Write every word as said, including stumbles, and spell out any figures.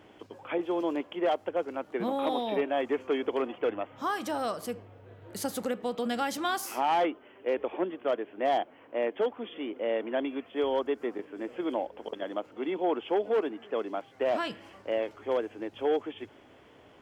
ちょっと会場の熱気で暖かくなっているのかもしれないですというところに来ております。はい、じゃあせ早速レポートお願いします。はい、えー、と本日はですね、えー、調布市、えー、南口を出てですねすぐのところにありますグリーンホール小ホールに来ておりまして、はい、えー、今日はですね調布市